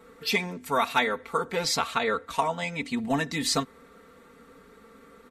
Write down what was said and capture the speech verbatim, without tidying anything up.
Searching for a higher purpose, a higher calling, if you want to do something